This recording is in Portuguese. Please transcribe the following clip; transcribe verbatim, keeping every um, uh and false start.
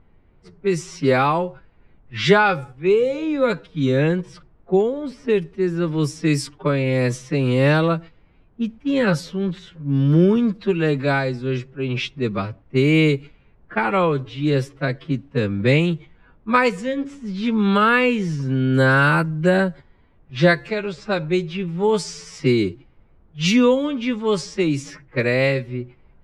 especial. Já veio aqui antes, com certeza vocês conhecem ela. E tem assuntos muito legais hoje para a gente debater. Carol Dias está aqui também. Mas antes de mais nada, já quero saber de você. De onde você escreve?